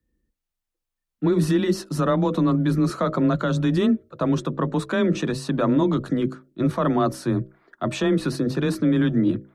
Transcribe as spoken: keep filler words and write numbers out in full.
Мы взялись за работу над бизнес-хаком на каждый день, потому что пропускаем через себя много книг, информации, общаемся с интересными людьми.